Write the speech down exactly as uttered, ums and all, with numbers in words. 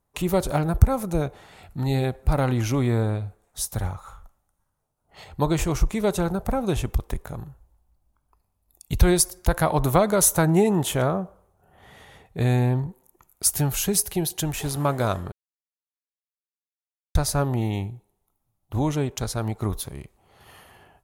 kiwać, ale naprawdę mnie paraliżuje strach. Mogę się oszukiwać, ale naprawdę się potykam. I to jest taka odwaga stanięcia yy, z tym wszystkim, z czym się zmagamy. Czasami dłużej, czasami krócej.